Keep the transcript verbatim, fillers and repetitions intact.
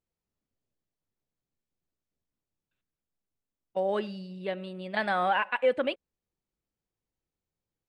Olha, menina, não. A- a- Eu também.